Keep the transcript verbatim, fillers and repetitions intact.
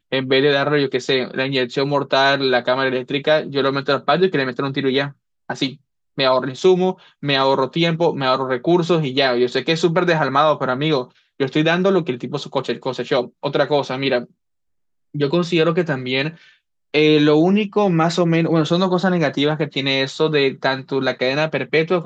En vez de darle, yo qué sé, la inyección mortal, la cámara eléctrica, yo lo meto al patio y que le metan un tiro y ya. Así. Me ahorro insumo, me ahorro tiempo, me ahorro recursos y ya. Yo sé que es súper desalmado, pero amigo, yo estoy dando lo que el tipo su coche cosechó. Otra cosa, mira, yo considero que también eh, lo único más o menos, bueno, son dos cosas negativas que tiene eso de tanto la cadena perpetua